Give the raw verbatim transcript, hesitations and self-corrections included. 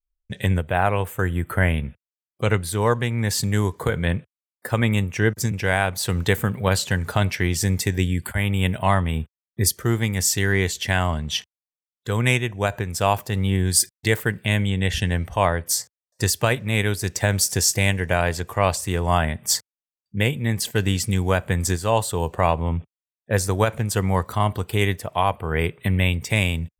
in the battle for Ukraine. But absorbing this new equipment, coming in dribs and drabs from different Western countries into the Ukrainian army, is proving a serious challenge. Donated weapons often use different ammunition and parts, despite NATO's attempts to standardize across the alliance. Maintenance for these new weapons is also a problem, as the weapons are more complicated to operate and maintain